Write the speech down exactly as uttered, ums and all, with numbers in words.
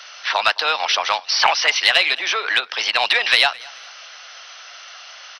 Formateur en changeant sans cesse les règles du jeu, le président du N V A